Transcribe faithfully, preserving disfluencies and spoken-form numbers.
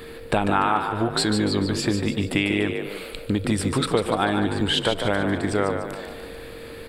danach wuchs in mir so ein bisschen die Idee, mit diesem Fußballverein, mit diesem Stadtteil, mit dieser